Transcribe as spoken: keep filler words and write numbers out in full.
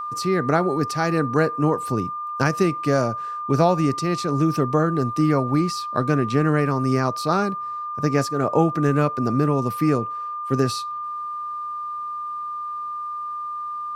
it's here, but I went with tight end Brett Nortfleet. I think uh, with all the attention Luther Burden and Theo Weiss are going to generate on the outside, I think that's going to open it up in the middle of the field for this